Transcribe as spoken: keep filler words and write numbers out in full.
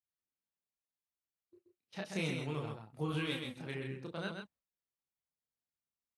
せんえんのものがごじゅうえんで食べれるとかな